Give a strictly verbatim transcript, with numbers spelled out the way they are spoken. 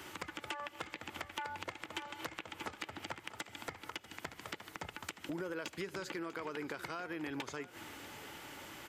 Una de las piezas que no acaba de encajar en el mosaico